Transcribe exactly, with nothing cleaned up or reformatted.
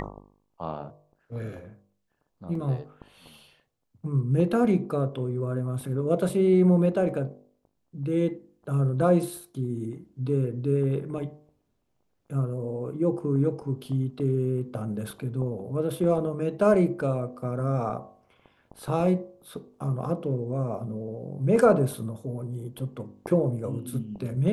はえい。なん今、で、うん、メタリカと言われましたけど、私もメタリカであの大好きで、で、まあ、あのよくよく聞いてたんですけど、私はあのメタリカから最そあのあとはあのメガデスの方にちょっと興味が移っうん、て、メ